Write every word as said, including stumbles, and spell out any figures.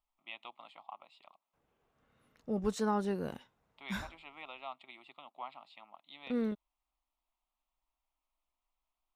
别都不能选滑板鞋了。我不知道这个。对，它就是为了让这个游戏更有观赏性嘛，因为。嗯